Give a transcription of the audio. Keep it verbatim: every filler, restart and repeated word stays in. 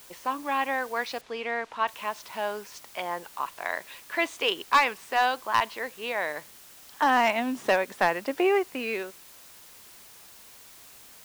songwriter, worship leader, podcast host, and author. Christy, I am so glad you're here. I am so excited to be with you.